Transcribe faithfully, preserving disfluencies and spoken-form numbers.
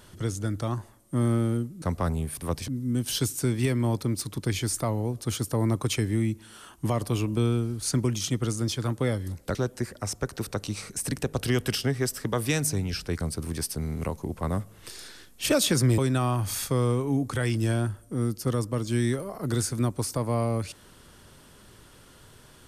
prezydenta. Kampanii w dwa tysiące... My wszyscy wiemy o tym, co tutaj się stało, co się stało na Kociewiu i warto, żeby symbolicznie prezydent się tam pojawił. Tak, ale tych aspektów takich stricte patriotycznych jest chyba więcej niż w tej końcu dwudziestym roku u pana. Świat się zmienia. Wojna w Ukrainie, coraz bardziej agresywna postawa